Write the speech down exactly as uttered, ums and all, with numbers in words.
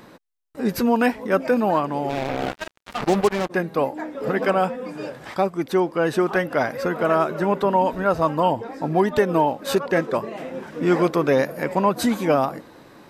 いつもねやってるのはあのぼんぼりの点灯、それから各町会商店会、それから地元の皆さんの模擬店の出店ということで、この地域が